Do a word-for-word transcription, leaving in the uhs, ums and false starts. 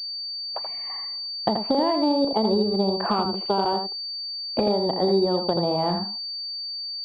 A serenade and evening concert in the open air.